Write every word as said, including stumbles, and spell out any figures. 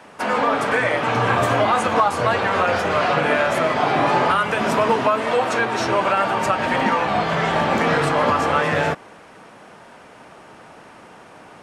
To move on today, well, as of last night you're allowed to work on there, so Andon's, well, we'll launch the show, but Andon's had the video, the video saw last night, yeah.